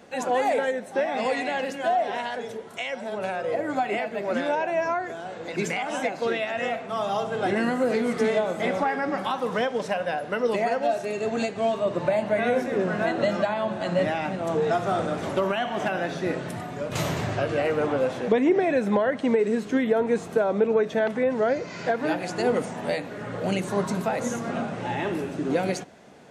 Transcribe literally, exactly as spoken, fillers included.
States. All United States. All United States. I had it. Everyone had it. Everybody had it. You had it, Art? In Mexico, they had it. No, I was like. You remember? They were too young. Hey, I remember all the rebels had that. Remember those rebels? They would let go of the band right here, and then down, and then you know. That's how the rebels had that shit. I, I remember that shit. But he made his mark. He made history. Youngest uh, middleweight champion, right? Ever? Youngest ever. Only fourteen fights. I am youngest.